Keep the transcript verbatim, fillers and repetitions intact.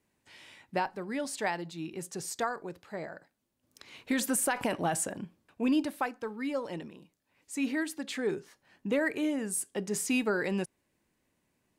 That the real strategy is to start with prayer. Here's the second lesson. We need to fight the real enemy. See, here's the truth. There is a deceiver in the